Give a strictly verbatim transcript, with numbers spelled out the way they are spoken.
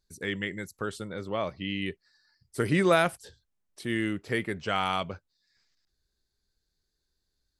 a maintenance person as well. He so he left to take a job